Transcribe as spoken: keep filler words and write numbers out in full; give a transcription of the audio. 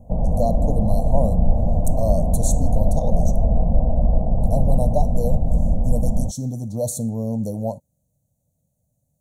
God put in my heart uh, to speak on television. And when I got there, you know, they get you into the dressing room. They want